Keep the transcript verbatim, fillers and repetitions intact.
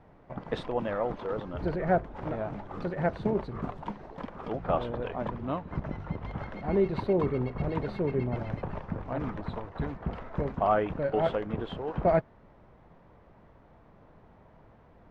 It's the one near Altar, isn't it? Does it have? Yeah. Does it have swords in it? All castles uh, do. I don't know. I need a sword in. I need a sword in my life. I need a sword too. Well, I also I, need a sword. But I